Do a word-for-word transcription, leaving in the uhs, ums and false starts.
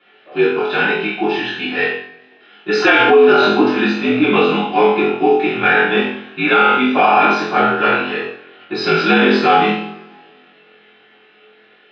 پہنچانے کی کوشش کی ہے۔ اس کا ایک الٹا ثبوت فلسطین کی مظلوم قوم کے حقوق کی حمایت میں ایران کی فعال سفارتکاری ہے۔ اس سلسلے میں اسلامی